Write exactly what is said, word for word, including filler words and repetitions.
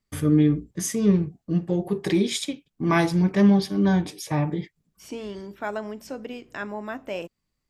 Filme, assim, um pouco triste, mas muito emocionante, sabe? Sim, fala muito sobre amor materno.